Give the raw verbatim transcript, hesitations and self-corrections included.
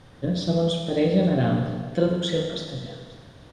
Segons parer general, traducció al castellà.